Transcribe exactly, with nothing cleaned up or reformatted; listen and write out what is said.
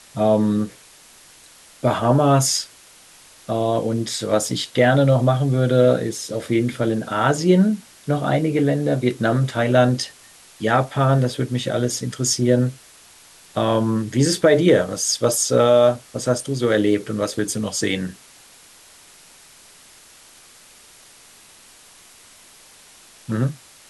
Ähm, Bahamas. Äh, und was ich gerne noch machen würde, ist auf jeden Fall in Asien noch einige Länder, Vietnam, Thailand, Japan, das würde mich alles interessieren. Ähm, wie ist es bei dir? Was, was, äh, was hast du so erlebt und was willst du noch sehen? Mhm.